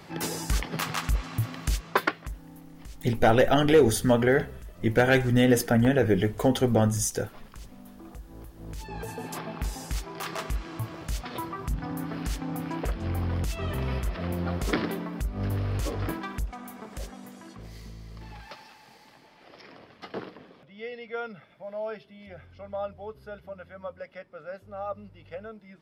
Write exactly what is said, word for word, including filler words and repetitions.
Il parlait anglais au smuggler et baragouinait l'espagnol avec le contrebandista. Diejenigen von euch, die schon mal ein Bootszelt von der Firma Black Cat besessen haben, die kennen diese